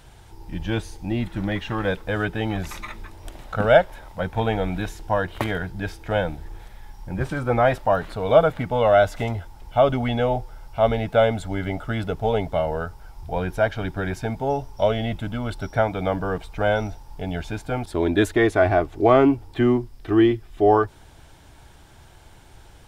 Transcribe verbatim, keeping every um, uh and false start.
You just need to make sure that everything is correct by pulling on this part here, this strand. And this is the nice part. So a lot of people are asking, how do we know how many times we've increased the pulling power? Well, it's actually pretty simple. All you need to do is to count the number of strands in your system. So in this case, I have one, two, three, four,